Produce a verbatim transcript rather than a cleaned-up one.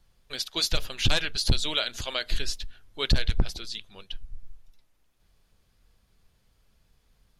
Ist Gustav vom Scheitel bis zur Sohle ein frommer Christ, urteilte Pastor Sigmund.